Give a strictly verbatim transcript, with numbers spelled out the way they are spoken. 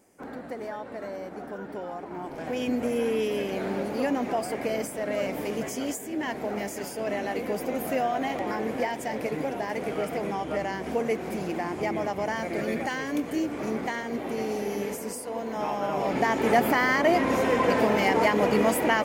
Tutte le opere di contorno, quindi io non posso che essere felicissima come assessore alla ricostruzione, ma mi piace anche ricordare che questa è un'opera collettiva. Abbiamo lavorato in tanti, in tanti si sono dati da fare e come abbiamo dimostrato